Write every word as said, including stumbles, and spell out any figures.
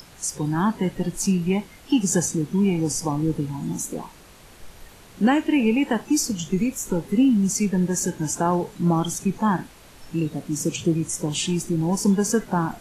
sponate ter cilje, ki jih zasledujejo svojo dejavnostjo. Najprej je leta tisoč devetsto triinsedemdeset nastal Morski park, leta tisoč devetsto šestinosemdeset pa